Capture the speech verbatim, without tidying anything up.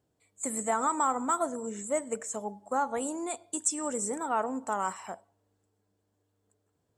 Tebda amermeɣ d wejbad deg tɣeggaḍin i tt-yurzen ɣer umeṭreḥ.